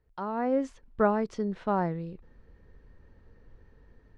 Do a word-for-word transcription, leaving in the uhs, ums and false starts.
Eyes bright and fiery.